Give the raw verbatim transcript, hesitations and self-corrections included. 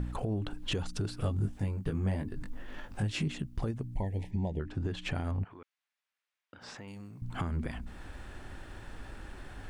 cold justice of the thing demanded that she should play the part of mother to this child who had the same convent.